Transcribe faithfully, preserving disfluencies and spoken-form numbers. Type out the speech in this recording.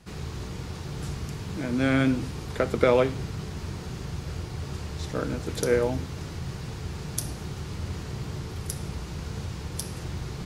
And then cut the belly, starting at the tail.